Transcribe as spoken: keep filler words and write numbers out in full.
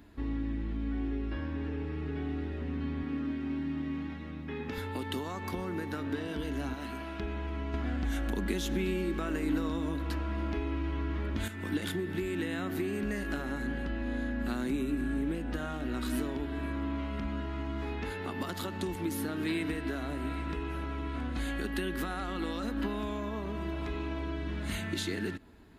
אותו הכל מדבר אליי, פוגש בי בלילות, הולך מבלי להבין לאן, האם אדע לחזור. מבט חטוף מסביב ודי, יותר כבר לא אפול, יש ילד